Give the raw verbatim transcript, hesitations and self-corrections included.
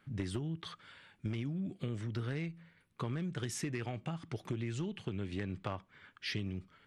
des autres, mais où on voudrait quand même dresser des remparts pour que les autres ne viennent pas chez nous.